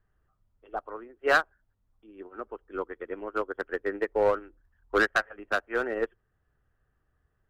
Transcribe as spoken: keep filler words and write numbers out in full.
en la provincia y bueno, pues lo que queremos, lo que se pretende con, con esta realización es